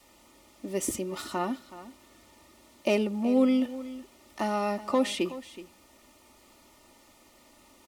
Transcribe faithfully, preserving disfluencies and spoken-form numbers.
ושמחה אל מול הקושי.